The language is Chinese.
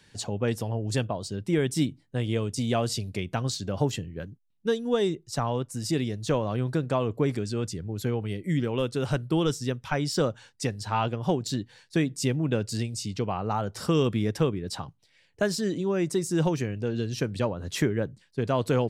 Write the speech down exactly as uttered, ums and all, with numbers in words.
筹备总统无限宝石的第二季，那也有寄邀请给当时的候选人。那因为想要仔细的研究，然后用更高的规格制作节目，所以我们也预留了就是很多的时间拍摄、检查跟后制，所以节目的执行期就把它拉得特别特别的长。但是因为这次候选人的人选比较晚才确认，所以到最后